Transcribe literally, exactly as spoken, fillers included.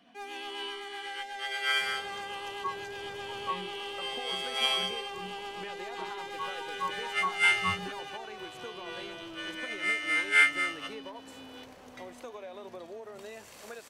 Still got our little bit of water in there. I mean, it's